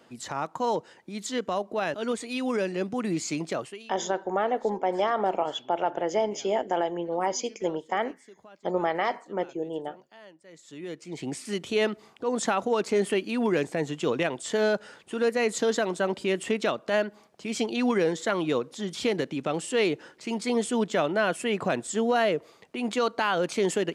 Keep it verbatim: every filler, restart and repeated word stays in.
查扣一致保管俄罗斯义务人人不履行缴税。Es recomana acompanyar amb arròs per la presència de l'aminoàcid limitant anomenat metionina。在十月进行四天，共查获欠税义务人三十九辆车，除了在车上张贴催缴单，提醒义务人尚有滞欠的地方税，请尽速缴纳税款之外，另就大额欠税的